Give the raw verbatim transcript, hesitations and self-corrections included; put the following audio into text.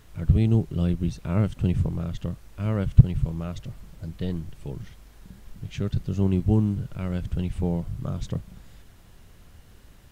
Arduino libraries R F twenty-four master, R F twenty-four master, and then folders. Make sure that there's only one R F twenty-four master